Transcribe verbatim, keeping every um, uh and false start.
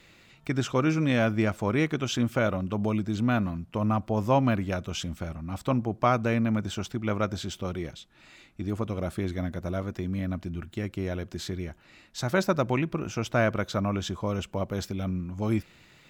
και τις χωρίζουν η αδιαφορία και το συμφέρον των πολιτισμένων, των από εδώ μεριά το συμφέρον, αυτών που πάντα είναι με τη σωστή πλευρά της ιστορίας. Οι δύο φωτογραφίες, για να καταλάβετε, η μία είναι από την Τουρκία και η άλλη από τη Συρία. Σαφέστατα πολύ σωστά έπραξαν όλες οι χώρες που απέστειλαν βοήθεια.